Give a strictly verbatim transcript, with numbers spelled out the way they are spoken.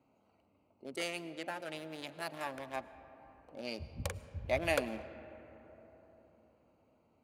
จริงๆกีตาร์ตัวนี้มีห้าทางนะครับนี่แก๊งหนึ่ง